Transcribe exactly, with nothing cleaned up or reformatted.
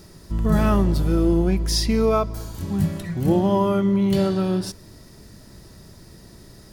Brownsville wakes you up with warm yellows.